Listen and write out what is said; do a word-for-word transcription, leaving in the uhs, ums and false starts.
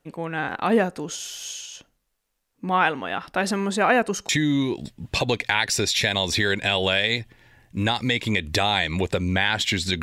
niin kuin ajatusmaailmoja tai semmoisia ajatus... Two public access channels here in L A not making a dime with a master's degree